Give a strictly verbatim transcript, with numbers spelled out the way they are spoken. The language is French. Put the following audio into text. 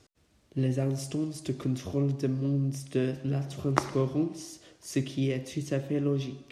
Les instances de contrôle demandent de la transparence, ce qui est tout à fait logique.